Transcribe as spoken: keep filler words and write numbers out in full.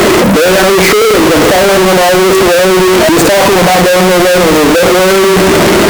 Very unsure, he's been following him all this way. He's talking about going away and he's not worried.